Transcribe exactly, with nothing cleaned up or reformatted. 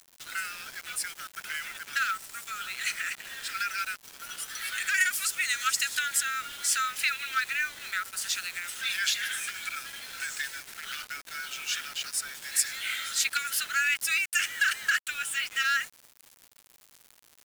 Care a fost bine, mă așteptam să, să fie mult mai greu, nu mi-a fost așa de greu. Ești mândră de tine, pentru că abia ai ajuns și la șasea ediție. Și că am supraviețuit douăzeci de ani.